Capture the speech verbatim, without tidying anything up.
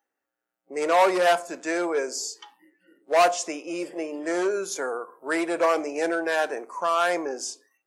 I mean, all you have to do is watch the evening news or read it on the internet, and crime is